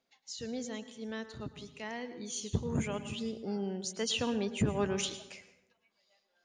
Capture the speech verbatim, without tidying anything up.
Soumise à un climat tropical, il s'y trouve aujourd'hui une station météorologique.